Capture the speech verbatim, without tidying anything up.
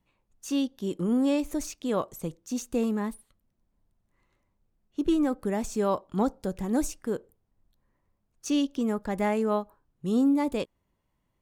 地域運営組織を設置しています。日々の暮らしをもっと楽しく、地域の課題をみんなで